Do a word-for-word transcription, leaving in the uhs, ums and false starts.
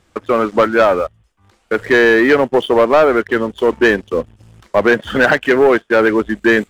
sbagliata, perché io non posso parlare perché non so dentro, ma penso neanche voi siate così dentro